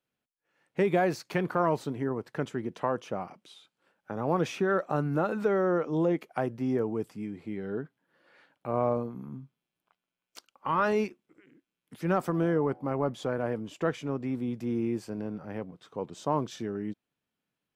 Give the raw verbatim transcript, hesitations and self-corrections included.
Hey guys, Ken Carlson here with Country Guitar Chops, and I want to share another lick idea with you here. Um, I, if you're not familiar with my website, I have instructional D V Ds, and then I have what's called a song series.